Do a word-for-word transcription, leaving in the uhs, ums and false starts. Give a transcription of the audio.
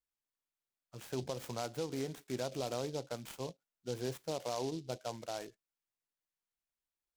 El seu personatge hauria inspirat l'heroi de cançó de gesta Raül de Cambrai.